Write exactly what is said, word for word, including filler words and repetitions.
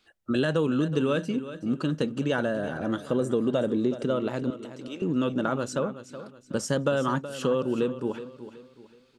اعمل لها داونلود دلوقتي، وممكن انت تجيلي على انا اخلص داونلود على بالليل كده ولا حاجه، ممكن تجيلي ونقعد نلعبها سوا. بس هبقى معاك فشار ولب وحاجات